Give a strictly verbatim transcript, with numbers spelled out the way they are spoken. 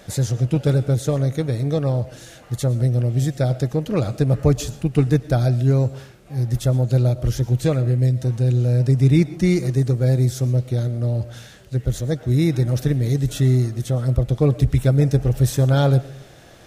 nel senso che tutte le persone che vengono, diciamo, vengono visitate e controllate, ma poi c'è tutto il dettaglio eh, diciamo, della prosecuzione ovviamente del, dei diritti e dei doveri insomma, che hanno le persone qui, dei nostri medici, diciamo, è un protocollo tipicamente professionale.